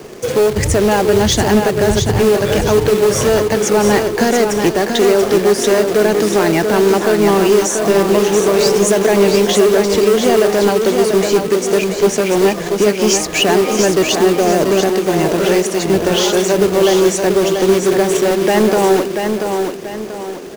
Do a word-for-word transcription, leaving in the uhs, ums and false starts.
Chcemy, aby nasze M P K zakupiło takie autobusy, tak zwane karetki, tak? Czyli autobusy do ratowania. Tam na pewno jest możliwość zabrania większej ilości ludzi, ale ten autobus musi być też wyposażony w jakiś sprzęt medyczny do, do ratowania. Także jesteśmy też zadowoleni z tego, że te niewygasy będą, będą, będą